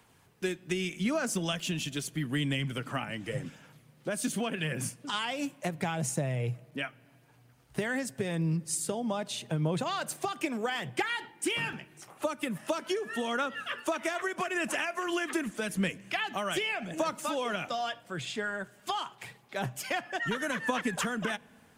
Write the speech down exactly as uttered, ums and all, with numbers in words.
The, the U S election should just be renamed the crying game. That's just what it is. I have got to say, yeah, there has been so much emotion. Oh, it's fucking red. God damn it. Fucking fuck you, Florida. Fuck everybody that's ever lived in. That's me. God All right. damn it. Fuck I Florida. Thought for sure. Fuck. God damn it. You're going to fucking turn back.